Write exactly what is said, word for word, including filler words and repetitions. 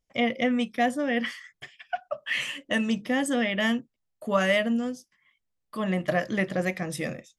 En, en mi caso era, en mi caso eran cuadernos con letra- letras de canciones.